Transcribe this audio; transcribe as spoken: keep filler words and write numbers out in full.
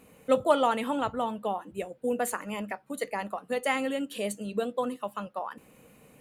รบกวนรอในห้องรับรองก่อนเดี๋ยวปูนประสานงานกับผู้จัดการก่อนเพื่อแจ้งเรื่องเคสนี้เบื้องต้นให้เขาฟังก่อน